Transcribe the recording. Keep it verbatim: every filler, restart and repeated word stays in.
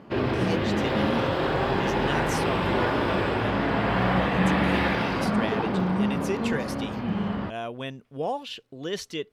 Pitch to him is not so good. It's a strategy, and it's interesting. Uh, when Walsh listed